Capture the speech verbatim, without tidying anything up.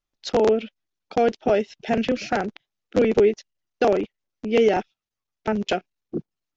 Töwr, coed poeth, pen rhiwllan, brwyfwyd, doi, ieuaf, banjo.